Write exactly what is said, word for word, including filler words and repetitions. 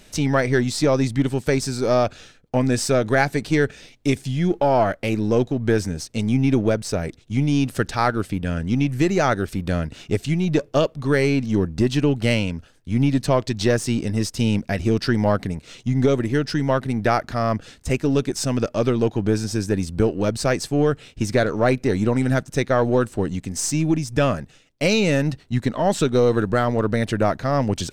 team right here. You see all these beautiful faces uh, on this uh, graphic here. If you are a local business and you need a website, you need photography done, you need videography done, if you need to upgrade your digital game, you need to talk to Jesse and his team at Hilltree Marketing. You can go over to hilltree marketing dot com, take a look at some of the other local businesses that he's built websites for. He's got it right there. You don't even have to take our word for it. You can see what he's done. And you can also go over to brown water banter dot com, which is